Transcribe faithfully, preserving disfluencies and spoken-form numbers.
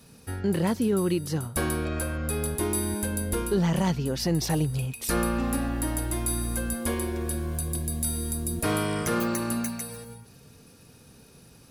Ràdio Horitzó. La ràdio sense límits.